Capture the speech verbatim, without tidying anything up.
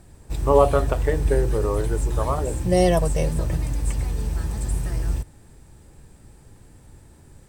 No va tanta gente, pero es de puta madre. 네, 라고 돼, 노래.